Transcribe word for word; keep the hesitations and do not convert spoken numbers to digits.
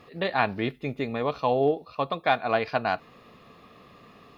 ได้อ่านบรีฟจริงๆไหมว่าเขาเขาต้องการอะไรขนาด